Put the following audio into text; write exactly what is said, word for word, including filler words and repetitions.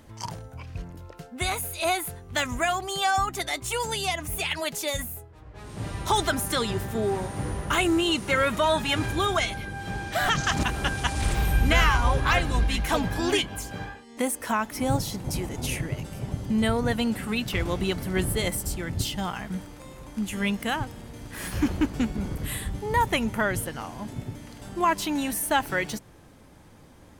This is the Romeo to the Juliet of sandwiches. Hold them still, you fool. I need their Evolvium fluid. Now I will be complete. This cocktail should do the trick. No living creature will be able to resist your charm. Drink up. Nothing personal. Watching you suffer just